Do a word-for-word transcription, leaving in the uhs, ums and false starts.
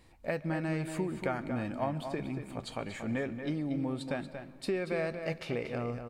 at man er i fuld gang med en omstilling fra traditionel E U-modstand til at være et erklæret